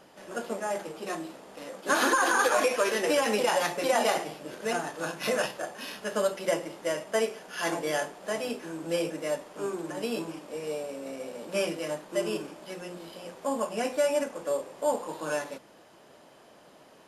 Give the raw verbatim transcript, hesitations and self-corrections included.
私があえてティラミスって結構いるんです。ピラミスじゃなくてピラティスですね。わかりました。でそのピラティスであったり、針であったり、メイクであったり、えー、ネイルであったり、自分自身を磨き上げることを心がける。